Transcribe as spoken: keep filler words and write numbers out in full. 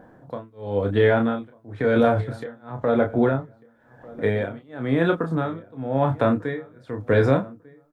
cuando llegan al refugio de las luciérnagas para la cura. Eh, a mí, a mí en lo personal me tomó bastante de sorpresa